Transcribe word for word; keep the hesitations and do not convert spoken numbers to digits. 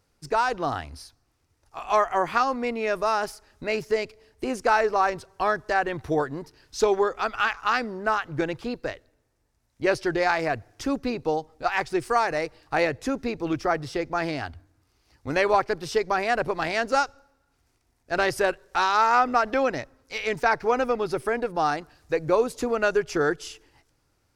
guidelines. Or, or how many of us may think these guidelines aren't that important, so we're, I'm, I, I'm not going to keep it. Yesterday I had two people, actually Friday, I had two people who tried to shake my hand. When they walked up to shake my hand, I put my hands up, and I said, I'm not doing it. In fact, one of them was a friend of mine that goes to another church,